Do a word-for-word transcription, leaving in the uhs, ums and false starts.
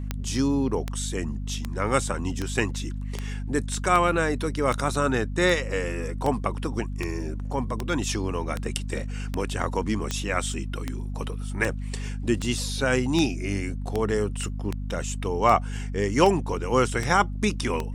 じゅうろくセンチ、長さにじゅっセンチで、使わないときは重ねて、えー、コンパクト、えー、コンパクトに収納ができて持ち運びもしやすいということですね。で、実際に、えー、これを作った人は、えー、よんこでおよそひゃっぴきを